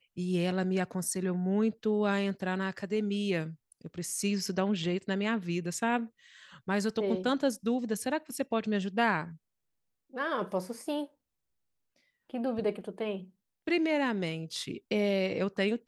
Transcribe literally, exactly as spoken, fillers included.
e ela me aconselhou muito a entrar na academia. Eu preciso dar um jeito na minha vida, sabe? Mas eu estou com Sei. tantas dúvidas. Será que você pode me ajudar? Ah, posso sim. Que dúvida que tu tem? Primeiramente, eh, eu tenho